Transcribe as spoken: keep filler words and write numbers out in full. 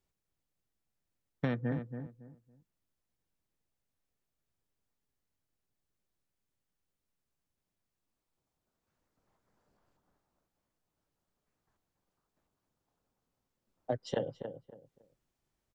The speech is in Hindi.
हम्म हम्म। अच्छा।